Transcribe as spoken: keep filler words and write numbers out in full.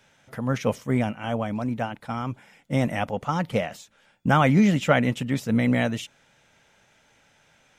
commercial free on I Y money dot com and Apple Podcasts. Now, I usually try to introduce the main man of the show.